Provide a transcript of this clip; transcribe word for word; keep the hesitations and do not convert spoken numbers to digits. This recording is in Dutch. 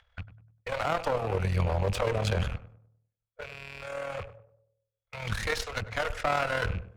In een aantal woorden, Johan, wat zou je dan zeggen? Een, uh, een christelijke kerkvader